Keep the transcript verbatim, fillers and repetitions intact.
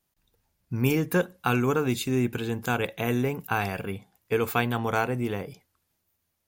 Milt allora decide di presentare Ellen a Harry e lo fa innamorare di lei.